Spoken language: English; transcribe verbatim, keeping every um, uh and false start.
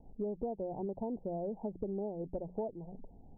Your brother, on the contrary, has been married but a fortnight.